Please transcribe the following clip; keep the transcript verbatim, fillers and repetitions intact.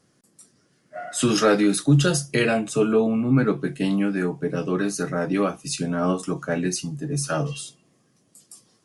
Sus radioescuchas eran sólo un número pequeño de operadores de radio aficionados locales interesados.